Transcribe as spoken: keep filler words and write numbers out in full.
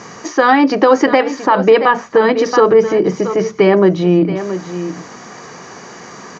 Interessante, então você deve saber bastante sobre esse, esse sistema de...